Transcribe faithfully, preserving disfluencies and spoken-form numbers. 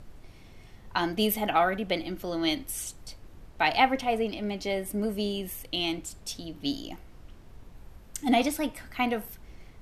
Um, these had already been influenced by advertising images, movies, and T V. And I just like kind of